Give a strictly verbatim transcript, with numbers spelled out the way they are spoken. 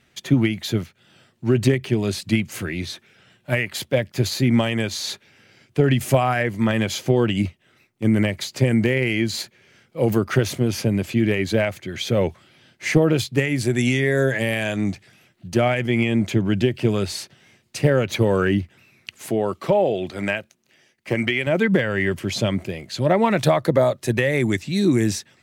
two weeks of ridiculous deep freeze. I expect to see minus thirty-five, minus forty in the next ten days over Christmas and the few days after. So shortest days of the year and diving into ridiculous territory for cold, and that can be another barrier for some things. So what I want to talk about today with you is